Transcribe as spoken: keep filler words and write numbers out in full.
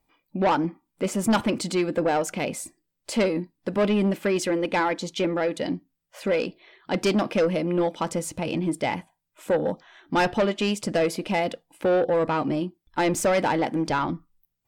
one. This has nothing to do with the Wells case. two. The body in the freezer in the garage is Jim Roden. three. I did not kill him nor participate in his death. four. My apologies to those who cared for or about me. I am sorry that I let them down.